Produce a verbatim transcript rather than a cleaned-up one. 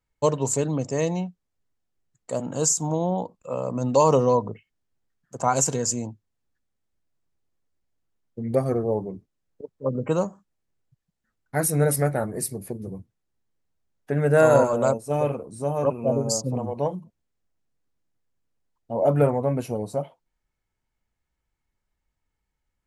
برضه فيلم تاني كان اسمه آه، من ظهر الراجل، بتاع آسر ياسين. من ظهر الراجل. قبل كده. حاسس ان انا سمعت عن اسم الفيلم ده. الفيلم ده اه لا، ظهر ظهر اتفرجت عليه في آه، في السينما. رمضان او قبل رمضان بشويه، صح؟